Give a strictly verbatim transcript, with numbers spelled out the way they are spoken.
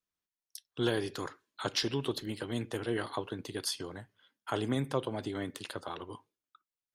L'editor, acceduto tipicamente previa autenticazione, alimenta automaticamente il catalogo.